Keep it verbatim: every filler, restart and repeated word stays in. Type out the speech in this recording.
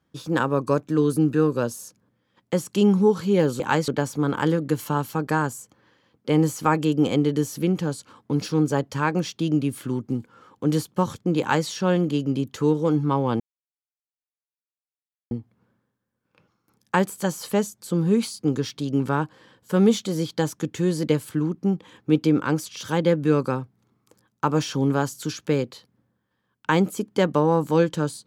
aber gottlosen Bürgers. Es ging hoch her, so dass man alle Gefahr vergaß, denn es war gegen Ende des Winters und schon seit Tagen stiegen die Fluten, und es pochten die Eisschollen gegen die Tore und Mauern. Als das Fest zum Höchsten gestiegen war, vermischte sich das Getöse der Fluten mit dem Angstschrei der Bürger. Aber schon war es zu spät. Einzig der Bauer Wolters